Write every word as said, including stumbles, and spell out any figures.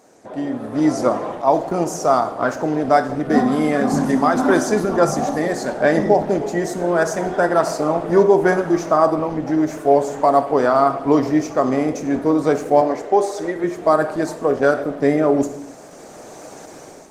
que visa alcançar as comunidades ribeirinhas que mais precisam de assistência, é importantíssimo essa integração e o governo do estado não mediu esforços para apoiar logisticamente de todas as formas possíveis para que esse projeto tenha o